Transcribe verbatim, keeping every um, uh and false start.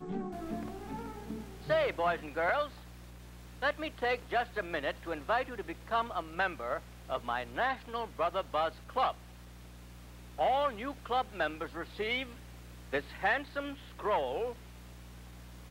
Say, boys and girls, let me take just a minute to invite you to become a member of my National Brother Buzz Club. All new club members receive this handsome scroll